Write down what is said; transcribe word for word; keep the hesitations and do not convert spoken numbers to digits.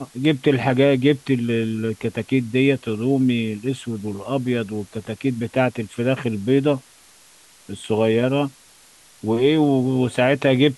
جبت الحاجات، جبت ال- الكتاكيت ديت، الرومي الاسود والابيض، والكتاكيت بتاعت الفراخ البيضة الصغيرة، وايه، وساعتها جبت